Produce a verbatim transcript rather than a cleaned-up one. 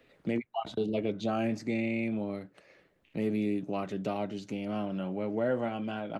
Maybe watch a, like a Giants game or maybe watch a Dodgers game. I don't know. Where, wherever I'm at, I'm